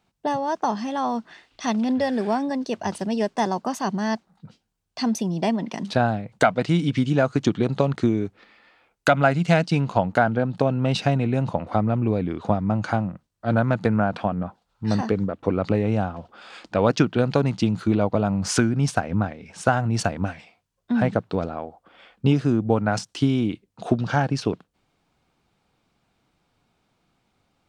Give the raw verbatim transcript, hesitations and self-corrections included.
แปลว่าต่อให้เราฐานเงินเดือนหรือว่าเงินเก็บอาจจะไม่เยอะแต่เราก็สามารถทำสิ่งนี้ได้เหมือนกันใช่กลับไปที่ อี พี ที่แล้วคือจุดเริ่มต้นคือกำไรที่แท้จริงของการเริ่มต้นไม่ใช่ในเรื่องของความร่ำรวยหรือความมั่งคั่งอันนั้นมันเป็นมาราธอนเนาะมันเป็นแบบผลลัพธ์ระยะยาวแต่ว่าจุดเริ่มต้นจริงๆคือเรากำลังซื้อนิสัยใหม่สร้างนิสัยใหม่ให้กับตัวเรานี่คือโบนัสที่คุ้มค่าที่สุด